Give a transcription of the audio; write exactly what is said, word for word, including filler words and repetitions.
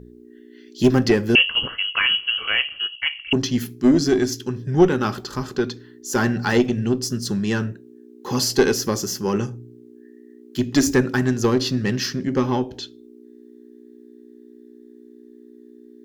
Jemand, der wirklich und tief böse ist und nur danach trachtet, seinen eigenen Nutzen zu mehren, koste es, was es wolle? Gibt es denn einen solchen Menschen überhaupt?